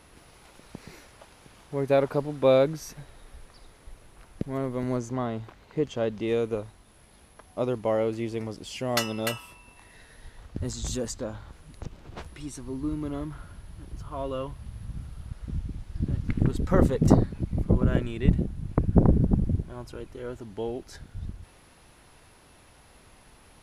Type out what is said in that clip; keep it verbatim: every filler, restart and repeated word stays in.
Worked out a couple bugs. One of them was my hitch idea. The other bar I was using wasn't strong enough. This is just a piece of aluminum. It's hollow. It was perfect for what I needed. Mounts right there with a bolt.